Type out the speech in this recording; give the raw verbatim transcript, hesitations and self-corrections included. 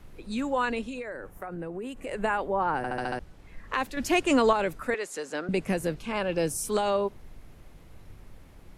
you want to hear from the week that was. After taking a lot of criticism because of Canada's slow